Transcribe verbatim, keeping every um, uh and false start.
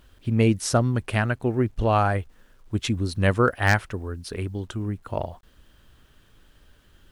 He made some mechanical reply which he was never afterwards able to recall.